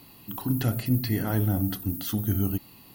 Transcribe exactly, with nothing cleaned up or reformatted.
Kunta Kinte Island und zugehörige